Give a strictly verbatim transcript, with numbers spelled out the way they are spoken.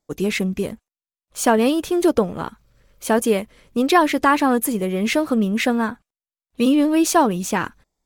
我爹身边。小莲一听就懂了，小姐，您这样是搭上了自己的人生和名声啊。林云微笑了一下，